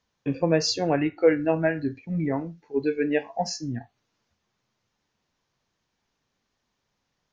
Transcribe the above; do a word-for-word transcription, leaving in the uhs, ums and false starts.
Une formation à l'École normale de Pyongyang pour devenir enseignant.